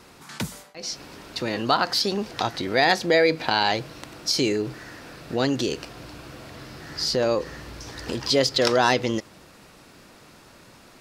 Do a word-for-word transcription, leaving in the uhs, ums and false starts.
To an unboxing of the Raspberry Pi two one gig. So it just arrived in